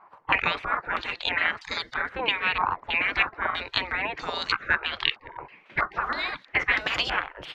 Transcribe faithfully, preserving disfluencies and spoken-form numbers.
Look out for our project emails at darknewwriter at gmail dot com and writingtold at hotmail dot com. Our cover art is by Maddie Adams.